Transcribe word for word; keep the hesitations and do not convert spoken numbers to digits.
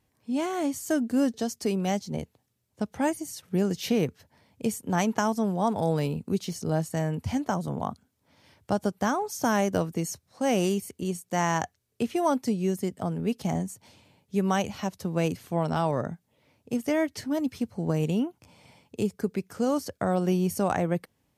Yeah, it's so good just to imagine it. The price is really cheap. It's nine thousand won only, which is less than ten thousand won. But the downside of this place is that if you want to use it on weekends, you might have to wait for an hour. If there are too many people waiting, it could be closed early, so I recommend